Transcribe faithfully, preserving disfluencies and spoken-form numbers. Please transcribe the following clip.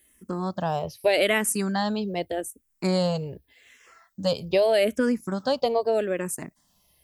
todo otra vez. Fue, era así una de mis metas en, de, yo esto disfruto y tengo que volver a hacer.